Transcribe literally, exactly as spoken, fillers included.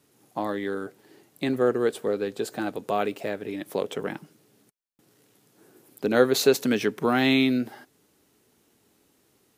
are your invertebrates, where they just kind of have a body cavity and it floats around. The nervous system is your brain.